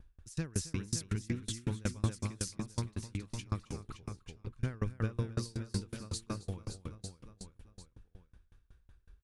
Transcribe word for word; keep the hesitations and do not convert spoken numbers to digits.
The Saracens produced from their baskets a quantity of charcoal, a pair of bellows, and a flask of oil.